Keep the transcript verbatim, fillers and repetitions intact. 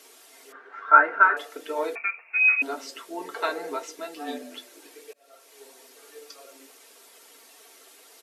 Freiheit bedeutet, das tun kann, was man liebt.